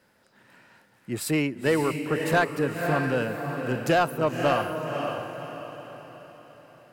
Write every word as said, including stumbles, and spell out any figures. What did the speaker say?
You see, they were protected from the, the death of the